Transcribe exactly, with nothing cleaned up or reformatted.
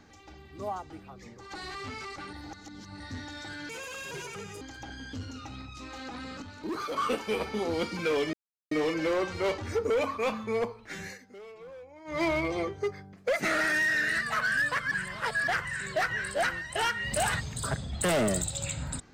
लो आप भी खा लो। No no no no. खट्टे